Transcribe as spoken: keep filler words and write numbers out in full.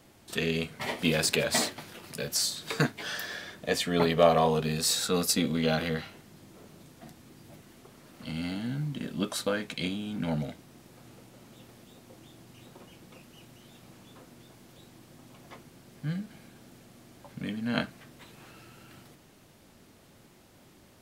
a B S guess. That's that's really about all it is. So let's see what we got here. And it looks like a normal. Hmm? Maybe not.